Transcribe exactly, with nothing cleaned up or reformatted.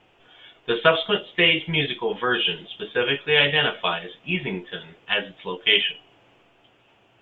The subsequent stage musical version specifically identifies Easington as its location.